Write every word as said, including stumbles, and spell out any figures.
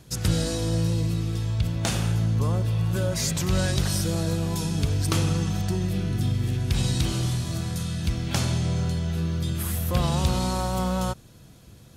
Stay, but the strength I always loved in you. Far